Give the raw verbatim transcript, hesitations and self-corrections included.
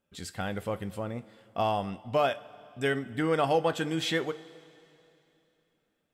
which is kind of fucking funny. Um, but they're doing a whole bunch of new shit with